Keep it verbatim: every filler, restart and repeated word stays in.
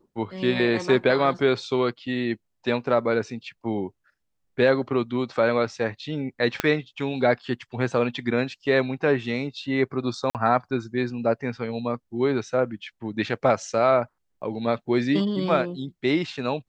Porque É, é você pega uma bacana. pessoa que tem um trabalho assim, tipo, pega o produto, faz o negócio certinho, é diferente de um lugar que é tipo um restaurante grande, que é muita gente e produção rápida, às vezes não dá atenção em uma coisa, sabe? Tipo, deixa passar alguma coisa. E, e mano, Sim. em peixe não